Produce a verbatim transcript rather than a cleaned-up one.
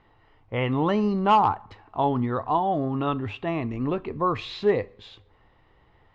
And lean not on your own understanding. Look at verse six.